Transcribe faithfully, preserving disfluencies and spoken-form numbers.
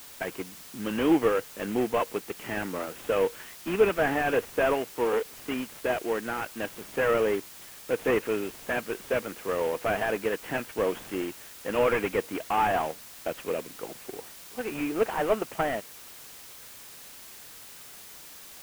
I could maneuver and move up with the camera. So even if I had to settle for seats that were not necessarily, let's say if it was seventh, seventh row, if I had to get a tenth row seat in order to get the aisle, that's what I would go for. Look at you. Look, I love the plan.